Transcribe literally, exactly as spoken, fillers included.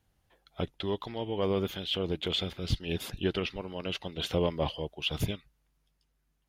Actuó como abogado defensor de Joseph Smith y otros mormones cuando estaban bajo acusación.